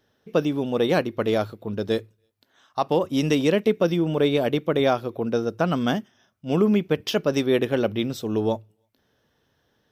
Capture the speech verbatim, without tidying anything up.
பதிவு முறையை அடிப்படையாக கொண்டது. அப்போது இந்த இரட்டை பதிவு முறையை அடிப்படையாக கொண்டதை தான் நம்ம முழுமை பெற்ற பதிவேடுகள் அப்படின்னு சொல்லுவோம்.